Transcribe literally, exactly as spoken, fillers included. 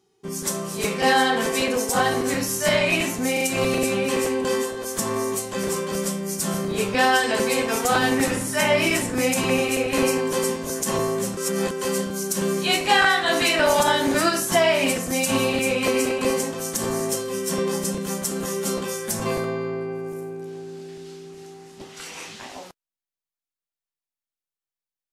You're gonna be the one who saves me. You're gonna be the one who saves me. You're gonna be the one who saves me.